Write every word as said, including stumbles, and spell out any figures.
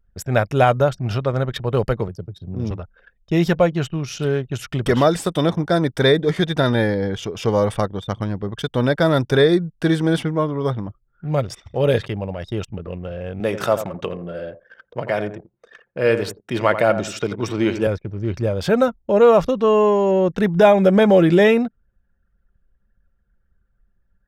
στην Ατλάντα, στην Μινεσότα δεν έπαιξε ποτέ. Ο Πέκοβιτς έπαιξε στην Μινεσότα. Mm. Και είχε πάει και στους, και στους Clippers. Και μάλιστα τον έχουν κάνει trade, όχι ότι ήταν σο, σοβαρό φάκτο στα χρόνια που έπαιξε, τον έκαναν trade τρεις μήνες πριν από το πρωτάθλημα. Μάλιστα. Ωραίες και οι μονομαχίες του με τον Νέιτ Χάφμαν, τον, τον Μακαρίτη. Ε, της Μακάμπης στους τελικούς του δύο χιλιάδες και του δύο χιλιάδες ένα. Ωραίο αυτό το trip down the memory lane.